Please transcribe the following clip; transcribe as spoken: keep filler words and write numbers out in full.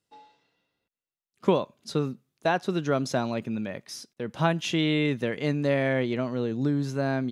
Cool. So that's what the drums sound like in the mix. They're punchy, they're in there, you don't really lose them.